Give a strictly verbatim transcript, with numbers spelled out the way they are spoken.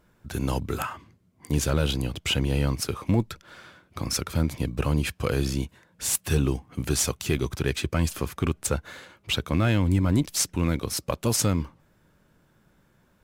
Nobla, niezależnie od przemijających mód, konsekwentnie broni w poezji stylu Wysokiego, który, jak się Państwo wkrótce przekonają, nie ma nic wspólnego z patosem,